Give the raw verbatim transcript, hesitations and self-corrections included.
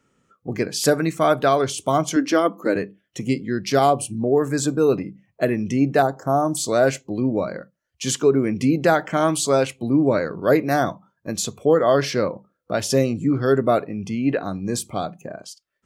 We'll get a seventy-five dollars sponsored job credit to get your jobs more visibility at Indeed.com slash Blue Wire. Just go to Indeed.com slash Blue Wire right now and support our show by saying you heard about Indeed on this podcast.